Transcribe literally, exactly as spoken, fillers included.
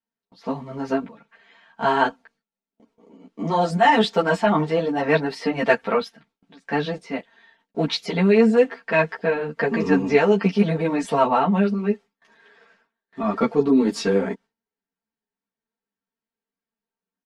условно, на забор. А, но знаю, что на самом деле, наверное, все не так просто. Расскажите, учите ли вы язык, как, как идет mm. дело, какие любимые слова, может быть? А как вы думаете,